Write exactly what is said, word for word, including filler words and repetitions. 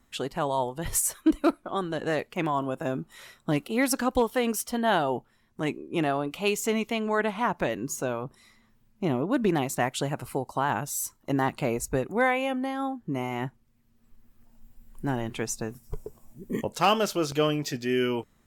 actually tell all of us on the, that came on with him. Like, here's a couple of things to know, like, you know, in case anything were to happen. So, you know, it would be nice to actually have a full class in that case. But where I am now, nah. Not interested. Well, Thomas was going to do